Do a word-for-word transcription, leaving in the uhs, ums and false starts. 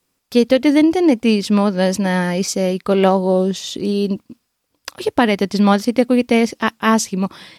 Και τότε δεν ήταν της μόδας να είσαι οικολόγος ή όχι απαραίτητα της μόδας, γιατί ακούγεται άσχημο.